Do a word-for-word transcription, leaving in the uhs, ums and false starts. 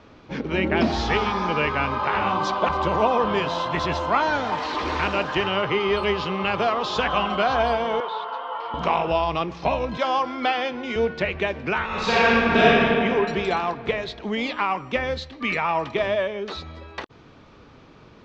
They can sing, they can dance. After all, miss, this is France, and a dinner here is never second best. Go on, unfold your menu, take a glance, and then you'll be our guest. We, our guest, be our guest.